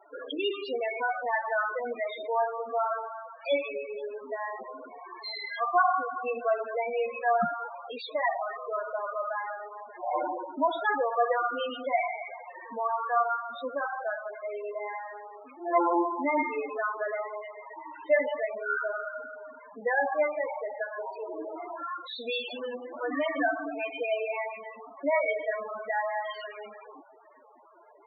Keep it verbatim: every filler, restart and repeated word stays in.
Istennek napjárja a könyves boltban egész után. A kapus színvai zenészta, és felhajtolta a babát. Most nagyobb vagyok, mint te, mondta, és az asztal tetejére. Nem bírtam vele, csöndben nyújtott, de azért tetszett a kocsit. S végül, hogy megrakni ne kelljen, ne legyen hozzá.